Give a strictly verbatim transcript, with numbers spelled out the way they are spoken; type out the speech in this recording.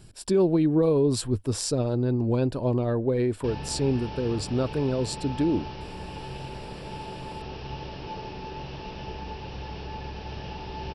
Still we rose with the sun and went on our way, for it seemed that there was nothing else to do.